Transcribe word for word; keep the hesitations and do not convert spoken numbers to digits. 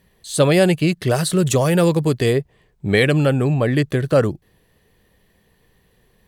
సమయానికి క్లాస్లో జాయిన్ అవ్వకపోతే మేడమ్ నన్ను మళ్ళీ తిడతారు.